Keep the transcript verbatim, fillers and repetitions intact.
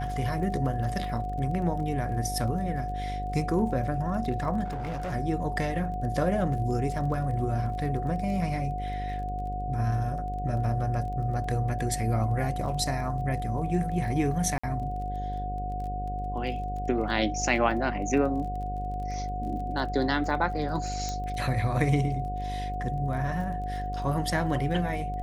thì hai đứa tụi mình là thích học những cái môn như là lịch sử hay là nghiên cứu về văn hóa truyền thống, tôi nghĩ là tới Hải Dương ok đó. Mình tới đó mình vừa đi tham quan, mình vừa học thêm được mấy cái hay hay mà mà mà mà mà, mà từ mà từ Sài Gòn ra cho ông sao, ra chỗ dưới dưới Hải Dương nó sao? Ôi, từ Hải Sài Gòn ra Hải Dương là từ Nam ra Bắc hay không? Trời ơi, kinh quá. Thôi không sao, mình đi máy bay.